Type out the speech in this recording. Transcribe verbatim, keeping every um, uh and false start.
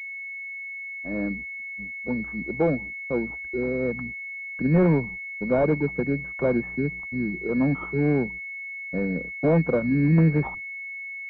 É, bom dia. Bom, é, primeiro lugar, eu gostaria de esclarecer que eu não sou é, contra nenhuma investigação